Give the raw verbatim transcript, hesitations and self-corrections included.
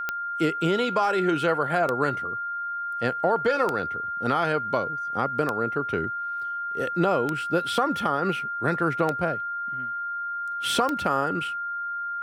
anybody who's ever had a renter and, or been a renter, and I have both, I've been a renter too, it knows that sometimes renters don't pay. Mm-hmm. Sometimes